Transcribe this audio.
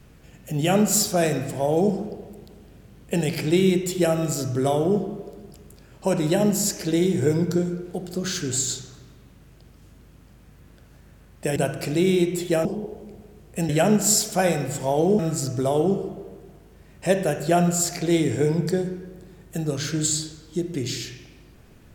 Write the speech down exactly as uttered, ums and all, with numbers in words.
Een ganz fein Frau, in een Kleed ganz blau, had een ganz klee hunke op der Schüss. Der dat Kleed ganz, een ganz fein Frau, ganz blau, het dat ganz klee hunke in der Schüss gepischt.